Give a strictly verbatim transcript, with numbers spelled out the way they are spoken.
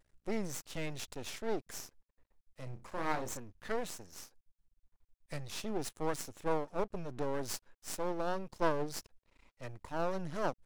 These changed to shrieks and cries and curses, and she was forced to throw open the doors so long closed and call in help